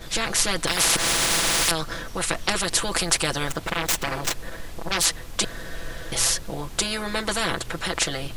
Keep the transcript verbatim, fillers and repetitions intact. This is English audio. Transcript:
Jack said that I and were forever talking together of the past band. It was, do this, or do you remember that, perpetually?